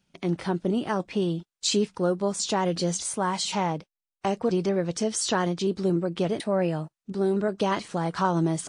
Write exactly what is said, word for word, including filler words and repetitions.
and Company L P, Chief Global Strategist slash Head. Equity Derivative Strategy Bloomberg editorial, Bloomberg Gadfly columnist